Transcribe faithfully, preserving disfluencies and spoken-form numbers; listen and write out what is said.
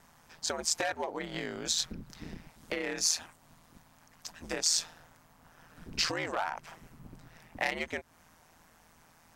So instead what we use is this tree wrap, and you can